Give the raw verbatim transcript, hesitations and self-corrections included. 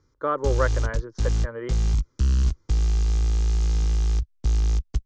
God will recognize it, said Kennedy.